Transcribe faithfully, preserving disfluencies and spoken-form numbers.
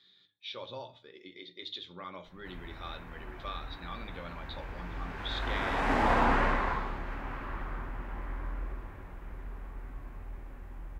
shot off. It, it, it's just run off really, really hard and really, really fast. Now I'm going to go into my top one hundred scan.